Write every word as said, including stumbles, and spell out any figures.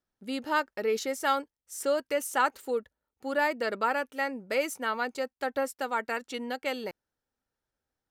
विभाग रेशेसावन स ते सात फूट, पुराय दरबारांतल्यान बेस नांवाचें तटस्थ वाठार चिन्न केल्ले.